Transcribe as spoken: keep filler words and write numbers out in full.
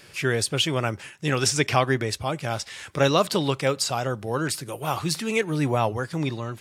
curious, especially when I'm, you know, this is a Calgary-based podcast, but I love to look outside our borders to go, wow, who's doing it really well? Where can we learn